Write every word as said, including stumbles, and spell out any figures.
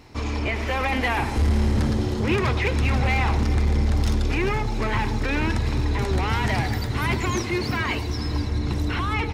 In surrender, we will treat you well. You will have food and water. High tone to fight.